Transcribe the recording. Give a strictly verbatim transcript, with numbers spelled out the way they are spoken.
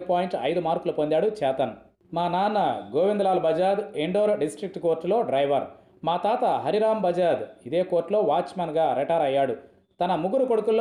Point ఐదు మార్కులు పొందాడు చేతన్. మా నాన్న గోవిందలాల్ బజాజ్ ఇండోర్ డిస్ట్రిక్ట్ కోర్టులో డ్రైవర్. మా తాత హరిరామ్ బజాజ్ ఇదే కోర్టులో వాచ్మెన్గా రిటైర్ అయ్యాడు. తన ముగ్గురు కొడుకుల్లో